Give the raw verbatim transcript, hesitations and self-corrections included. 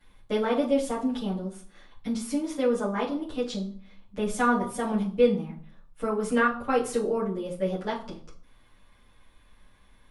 They lighted their seven candles, and as soon as there was a light in the kitchen, they saw that someone had been there, for it was not quite so orderly as they had left it.